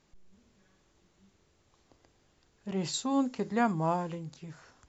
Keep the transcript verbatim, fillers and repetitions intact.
рисунки для маленьких